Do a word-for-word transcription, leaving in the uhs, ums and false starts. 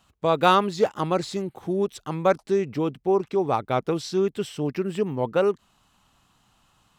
پٲغام زِ امر سِنگھ کھوٗژ امبر تہٕ جودھ پوٗر کٮ۪و واقعاتو سۭتۍ تہٕ سوٗنچُن زِ مۄغل